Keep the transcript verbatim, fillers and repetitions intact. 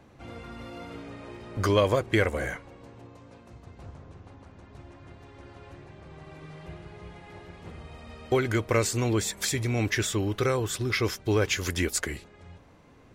Глава первая. Ольга проснулась в седьмом часу утра, услышав плач в детской.